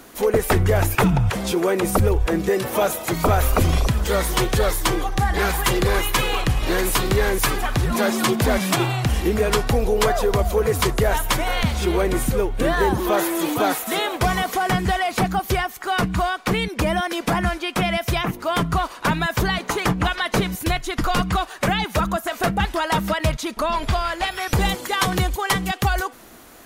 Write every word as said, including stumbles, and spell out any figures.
Fully sagacity. She went it slow and then fast to fast. Trust me, trust me. Nasty, nasty. Nancy, Nancy. Touch me, touch me. In your lukungu watch you fully sagacity. She went it slow and then fast to fast. Nimbone folendole sheko fiasco ko. Clean girl on the panonji kere fiasco ko. I'm a fly chick, mama chips nechi coco. Drive wako se fe pantu ala fwane chikonko. Let me bend down in kulange kolu.